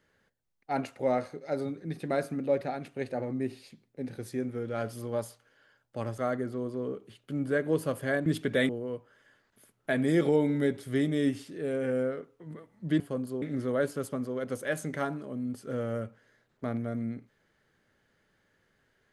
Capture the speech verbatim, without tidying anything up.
Ansprach, also nicht die meisten Leute anspricht, aber mich interessieren würde. Also sowas, boah, das Frage so, so, ich bin ein sehr großer Fan. Ich bedenke so Ernährung mit wenig, äh, wenig von so, so weißt du, dass man so etwas essen kann und äh, man, man